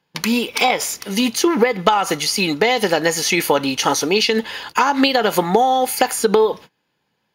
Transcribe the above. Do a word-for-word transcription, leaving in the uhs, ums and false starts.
B S. The two red bars that you see in there that are necessary for the transformation are made out of a more flexible